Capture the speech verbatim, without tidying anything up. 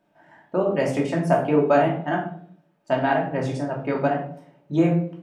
तो रेस्ट्रिक्शन सबके ऊपर है, है ना, समझ में आ रहा है, रेस्ट्रिक्शन सबके ऊपर है। ये